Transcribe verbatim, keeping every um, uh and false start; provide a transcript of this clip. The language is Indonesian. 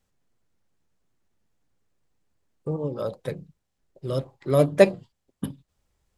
Oh, lotek. Lot, lotek